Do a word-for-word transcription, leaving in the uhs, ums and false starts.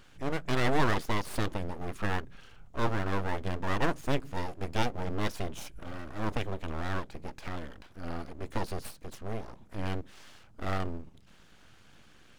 And, and I realize that's something that we've heard over and over again, but I don't think the, the gateway message, uh, I don't think we can allow it to get tired, uh, because it's it's real. And um,